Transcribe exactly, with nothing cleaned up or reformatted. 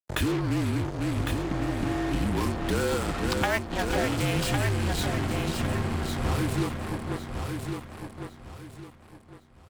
Kill me, me, kill me. You won't dare. I've looked, I've looked, I've looked.